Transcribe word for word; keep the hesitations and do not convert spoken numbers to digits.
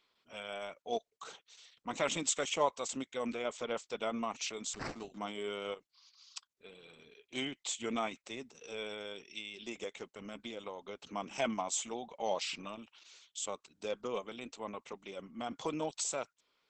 Eh, och man kanske inte ska tjata så mycket om det, för efter den matchen så slog man ju eh, ut United eh, i ligacupen med B-laget. Man hemmaslog Arsenal, så att det bör väl inte vara något problem. Men på något sätt